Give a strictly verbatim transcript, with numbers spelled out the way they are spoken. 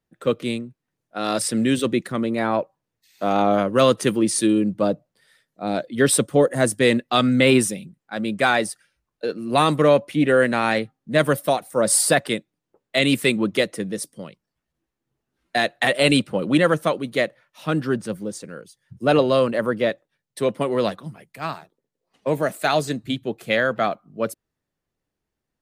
cooking. Uh, some news will be coming out uh, relatively soon, but uh, your support has been amazing. I mean, guys, Lambro, Peter, and I never thought for a second anything would get to this point. At at any point, we never thought we'd get hundreds of listeners, let alone ever get to a point where we're like, oh my God, over a thousand people care about what's